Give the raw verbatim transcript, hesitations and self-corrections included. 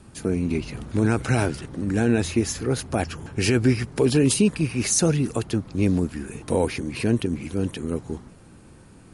swoim dzieciom. Bo naprawdę dla nas jest rozpaczą, żeby podręczniki historii o tym nie mówiły. Po osiemdziesiątym dziewiątym roku